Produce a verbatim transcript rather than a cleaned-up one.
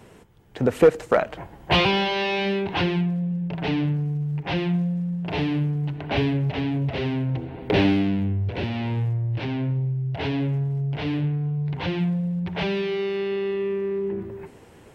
to the fifth fret.